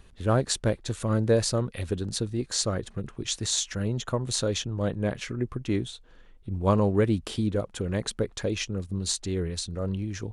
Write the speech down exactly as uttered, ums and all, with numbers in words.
Did I expect to find there some evidence of the excitement which this strange conversation might naturally produce in one already keyed up to an expectation of the mysterious and unusual?